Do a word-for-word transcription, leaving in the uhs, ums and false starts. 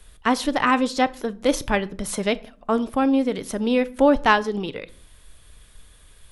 As for the average depth of this part of the Pacific, I'll inform you that it's a mere four thousand meters.